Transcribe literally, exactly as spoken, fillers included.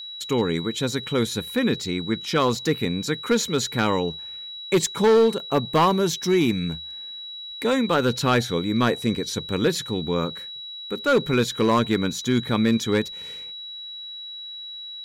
story which has a close affinity with Charles Dickens' A Christmas Carol. It's called Obama's Dream. Going by the title, you might think it's a political work, but though political arguments do come into it,